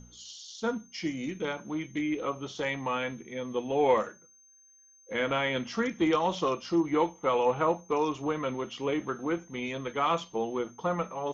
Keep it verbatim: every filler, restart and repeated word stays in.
sent ye that we be of the same mind in the Lord. And I entreat thee also, true yokefellow, help those women which labored with me in the gospel, with Clement also